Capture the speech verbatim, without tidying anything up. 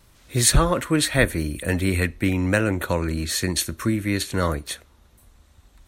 His heart was heavy, and he had been melancholy since the previous night.